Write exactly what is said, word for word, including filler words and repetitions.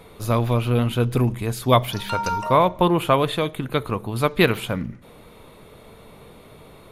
Zauważyłem, że drugie, słabsze światełko poruszało się o kilka kroków za pierwszym.